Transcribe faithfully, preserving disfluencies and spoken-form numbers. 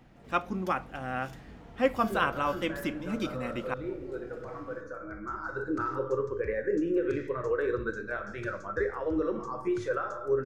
ครับคุณวัดให้ความสะอาดเราเต็มสิบนี่ให้กี่คะแนนดีครับஉங்ககிட்ட பணம் பறிச்சாங்கன்னா அதுக்கு நாங்க பொறுப்பு கிடையாது நீங்க விழிப்புணர்வோட இருந்துங்க அப்படிங்கிற மாதிரி அவங்களும் அபிஷியலா ஒரு